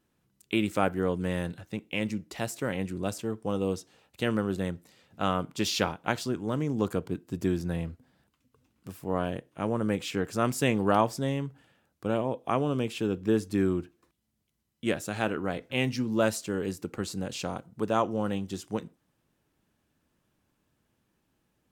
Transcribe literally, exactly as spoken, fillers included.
eighty-five-year-old man, I think Andrew Tester or Andrew Lester, one of those, I can't remember his name, um, just shot. Actually, let me look up the dude's name before I, I want to make sure, because I'm saying Ralph's name, but I, I want to make sure that this dude, yes, I had it right. Andrew Lester is the person that shot. Without warning, just went.